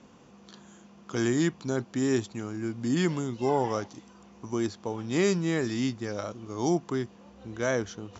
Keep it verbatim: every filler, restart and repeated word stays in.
клип на песню любимый город в исполнении лидера группы rammstein